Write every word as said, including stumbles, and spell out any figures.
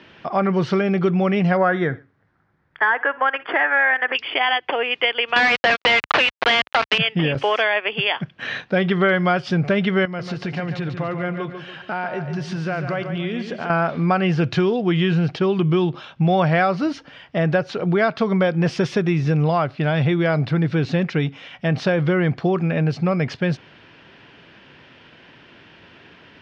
Honourable Selina, good morning. How are you? Uh, good morning, Trevor, and a big shout out to all you deadly Murrays over there in Queensland from the N T yes. border over here. Thank you very much, and thank you very much just for coming to the program. Look, uh, this is uh, great news. Uh, money's a tool. We're using the tool to build more houses, and that's we are talking about necessities in life. You know, here we are in the twenty-first century, and so very important, and it's not expensive.